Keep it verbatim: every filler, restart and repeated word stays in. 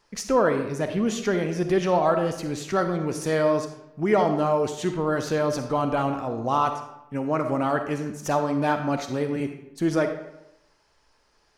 Big story is that he was struggling. He's a digital artist. He was struggling with sales. We all know super rare sales have gone down a lot. You know, one of one art isn't selling that much lately. So he's like,